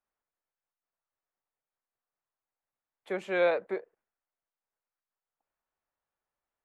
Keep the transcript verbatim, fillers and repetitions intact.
就是比